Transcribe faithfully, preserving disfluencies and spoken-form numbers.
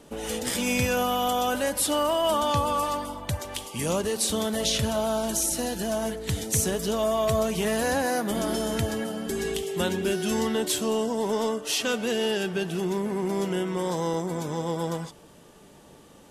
خیال تو یاد تو نشسته در صدای من، من بدون تو شب بدون ما.